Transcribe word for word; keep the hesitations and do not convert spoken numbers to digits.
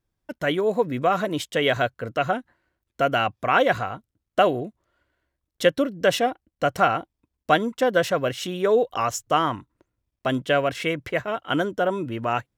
तयोः विवाहनिश्चयः कृतः तदा प्रायः तौ चतुर्दश तथा पञ्चदशवर्षीयौ आस्ताम् । पञ्चवर्षेभ्यः अनन्तरं विवाहितौ ।